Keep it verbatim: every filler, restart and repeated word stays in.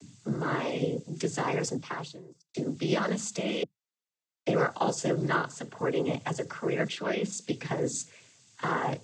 my desires and passions to be on a stage. They were also not supporting it as a career choice because uh,